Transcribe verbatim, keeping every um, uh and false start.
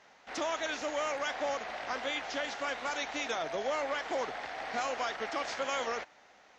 Target is the world record and being chased by Vladikina. The world record held by Kratochvilova.